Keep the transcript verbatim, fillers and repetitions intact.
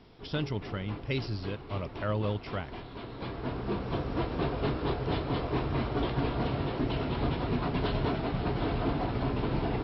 Central train paces it on a parallel track.